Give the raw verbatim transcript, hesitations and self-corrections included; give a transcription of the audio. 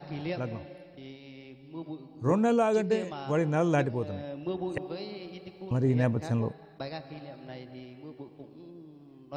లగ్నం. రెండు నెలలు ఆగంటే వాడి నెలలు దాటిపోతున్నాయి. మరి ఈ నేపథ్యంలో